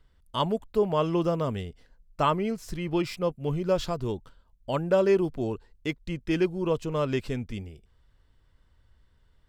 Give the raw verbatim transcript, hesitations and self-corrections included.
আমুক্তমাল্যদা নামে, তামিল শ্রীবৈষ্ণব মহিলা সাধক অন্ডালের উপর একটি তেলুগু রচনা লেখেন তিনি।